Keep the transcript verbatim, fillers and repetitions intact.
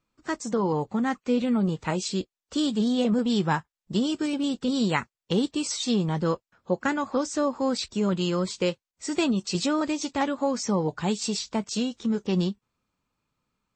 活動を行っているのに対し、ティーディーエムビー は ディーブイビーティー や エイティーシー など他の放送方式を利用して、すでに地上デジタル放送を開始した地域向けに、